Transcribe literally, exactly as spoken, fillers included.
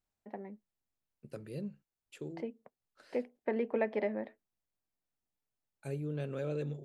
También. También. Chu. Sí. ¿Qué película quieres ver? Hay una nueva de, Mo-